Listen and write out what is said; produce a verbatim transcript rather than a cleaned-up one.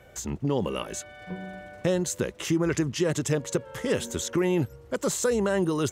and normalize. Hence the cumulative jet attempts to pierce the screen at the same angle as